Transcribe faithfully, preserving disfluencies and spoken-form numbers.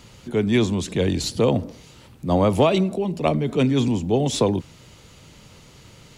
mecanismos que aí estão, não é vai encontrar mecanismos bons, salutares,